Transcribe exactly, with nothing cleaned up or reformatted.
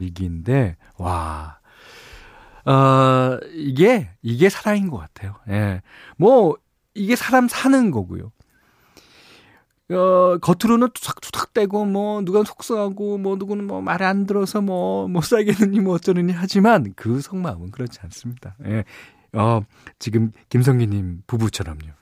일기인데, 와, 어, 이게, 이게 사랑인 것 같아요. 예. 뭐, 이게 사람 사는 거고요. 어, 겉으로는 투닥투닥대고, 뭐, 누가 속상하고, 뭐, 누구는 뭐, 말 안 들어서 뭐, 못 살겠느니, 뭐, 어쩌느니 하지만, 그 속마음은 그렇지 않습니다. 예. 어, 지금, 김성기님 부부처럼요.